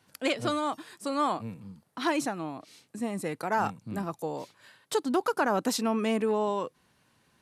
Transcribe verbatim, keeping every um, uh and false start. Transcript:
でそのその、うん、歯医者の先生から、うん、なんかこうちょっとどっかから私のメールを